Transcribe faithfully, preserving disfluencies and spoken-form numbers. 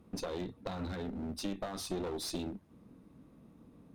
仔，但係唔知巴士路線